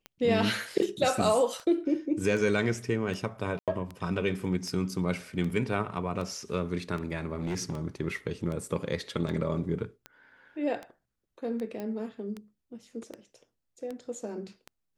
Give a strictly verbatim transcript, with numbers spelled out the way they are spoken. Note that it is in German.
Ja, mhm. ich glaube auch. Sehr, sehr langes Thema. Ich habe da halt auch noch ein paar andere Informationen, zum Beispiel für den Winter, aber das äh, würde ich dann gerne beim nächsten Mal mit dir besprechen, weil es doch echt schon lange dauern würde. Ja, können wir gern machen. Ich finde es echt sehr interessant.